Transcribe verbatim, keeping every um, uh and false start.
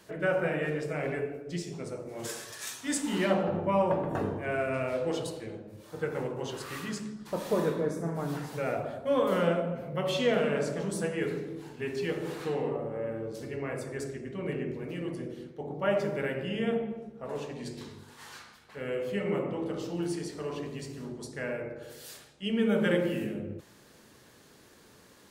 Когда-то, я не знаю, лет десять назад, может, диски я покупал э, бошевские. Вот это вот бошевский диск. Подходит, то есть нормально. Да. Ну, э, вообще, скажу совет для тех, кто э, занимается резкой бетоном или планируете, покупайте дорогие, хорошие диски. Э, фирма доктор Шульц есть хорошие диски выпускает. Именно дорогие.